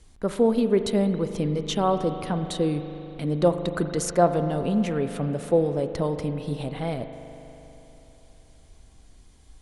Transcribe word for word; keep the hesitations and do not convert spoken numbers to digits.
Before he returned with him, the child had come to, and the doctor could discover no injury from the fall they told him he had had.